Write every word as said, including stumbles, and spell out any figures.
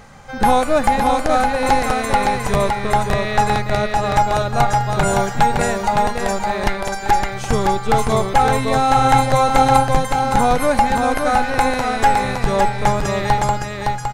ধরো হে কালে যতনের কথা মালা করিলে মনে সুযোগ পাইয়া গদা ধরো হে কালে যতনের